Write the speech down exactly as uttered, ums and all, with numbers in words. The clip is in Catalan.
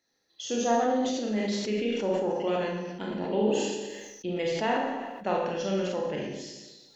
S'usaven instruments típics del folklore andalús i, més tard, d'altres zones del país.